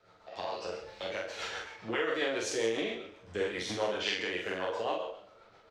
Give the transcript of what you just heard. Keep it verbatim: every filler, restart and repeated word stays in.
Where are the understanding that is not a G D F N L club?